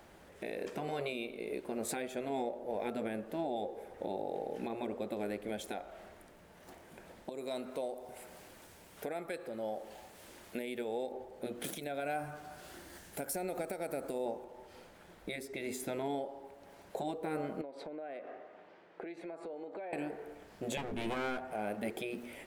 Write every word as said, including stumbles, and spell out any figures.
共にこの最初のアドベントを守ることができました。オルガンとトランペットの音色を聞きながら、たくさんの方々とイエス・キリストの降誕の備え、クリスマスを迎える準備ができ、